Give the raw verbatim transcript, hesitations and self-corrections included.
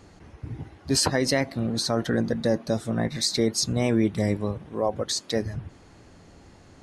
This hijacking resulted in the death of United States Navy diver Robert Stedham.